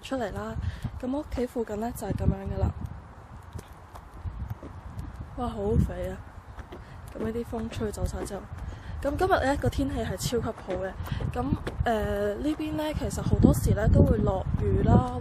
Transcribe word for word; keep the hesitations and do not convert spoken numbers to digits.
出嚟啦，咁屋企附近呢就係咁樣噶啦。哇，好肥啊！咁呢啲風吹走晒之後，咁今日呢個天氣係超級好嘅。咁誒呢邊呢，其實好多時呢都會落雨啦。